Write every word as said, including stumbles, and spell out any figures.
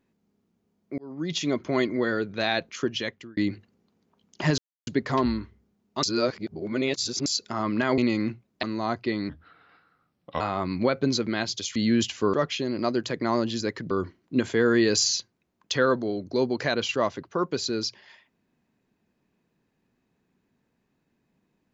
we're reaching a point where that trajectory has become um, now meaning unlocking um, weapons of mass destruction used for destruction and other technologies that could be nefarious, terrible, global catastrophic purposes.